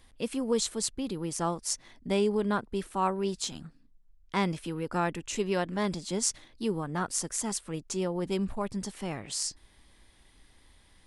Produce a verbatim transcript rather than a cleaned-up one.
If you wish for speedy results, they will not be far-reaching. And if you regard the trivial advantages, you will not successfully deal with important affairs.